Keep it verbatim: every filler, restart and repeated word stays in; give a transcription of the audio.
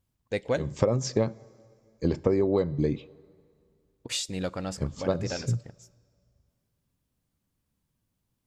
¿De cuál? En Francia, el estadio Wembley. Uy, ni lo conozco. En Bueno, tiran Francia. esas opciones.